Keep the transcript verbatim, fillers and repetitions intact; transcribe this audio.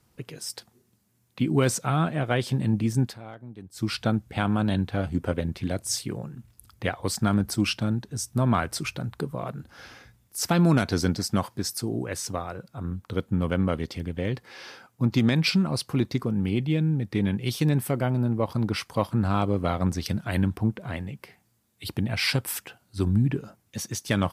ist. Die U S A erreichen in diesen Tagen den Zustand permanenter Hyperventilation. Der Ausnahmezustand ist Normalzustand geworden. Zwei Monate sind es noch bis zur U S-Wahl. Am dritten November wird hier gewählt. Und die Menschen aus Politik und Medien, mit denen ich in den vergangenen Wochen gesprochen habe, waren sich in einem Punkt einig. Ich bin erschöpft, so müde. Es ist ja noch